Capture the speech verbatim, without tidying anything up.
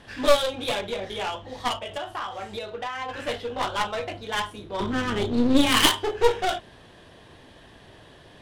มึงเดี๋ยวเดี๋ยวเดี๋ยวกูขอเป็นเจ้าสาววันเดียวกูได้กูใส่ชุดหมอนลำไว้แต่กีฬาสี่มห้าอะไรอีเนี่ย